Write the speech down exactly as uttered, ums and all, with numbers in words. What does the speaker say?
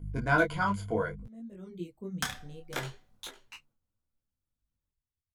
then that accounts for it.